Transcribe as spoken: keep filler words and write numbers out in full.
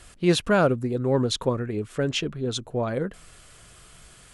He is proud of the enormous quantity of friendship he has acquired